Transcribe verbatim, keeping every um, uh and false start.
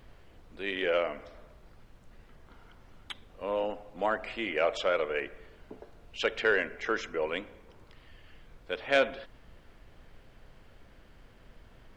The uh, oh, marquee outside of a sectarian church building that had